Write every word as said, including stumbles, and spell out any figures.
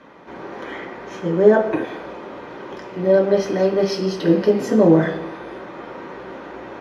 Say, well, and then I'm just like that she's drinking some more.